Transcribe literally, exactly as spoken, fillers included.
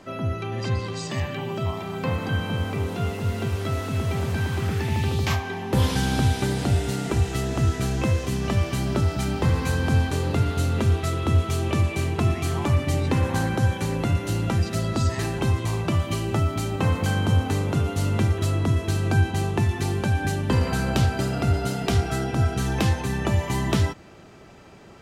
This is a sample of our